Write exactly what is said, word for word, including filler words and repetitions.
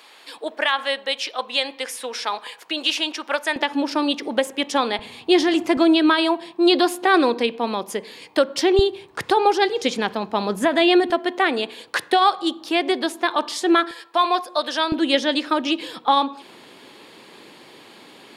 Uprawy być objętych suszą, w pięćdziesięciu procentach muszą mieć ubezpieczone. Jeżeli tego nie mają, nie dostaną tej pomocy. To czyli kto może liczyć na tą pomoc? Zadajemy to pytanie. Kto i kiedy dosta- otrzyma pomoc od rządu, jeżeli chodzi o